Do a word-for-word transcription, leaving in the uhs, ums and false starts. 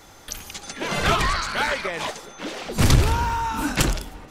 Try again.